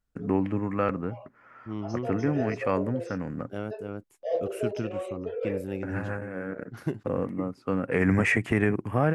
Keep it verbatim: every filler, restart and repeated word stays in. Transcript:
doldururlardı. Hı hı. Hatırlıyor musun? Hiç aldın mı sen ondan? Evet evet. Öksürtürdü sonra genizine gidince. He, ondan sonra elma şekeri hala